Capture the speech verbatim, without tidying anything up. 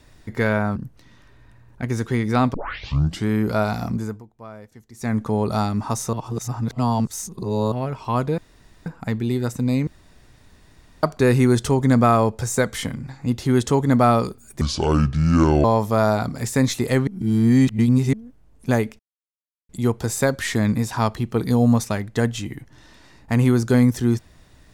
Like, um, I guess a quick example. To um, there's a book by fifty cent called um, Hustle, Hustle, Hustle Harder. I believe that's the name. After he was talking about perception, he, he was talking about this idea of um, essentially every like your perception is how people almost like judge you, and he was going through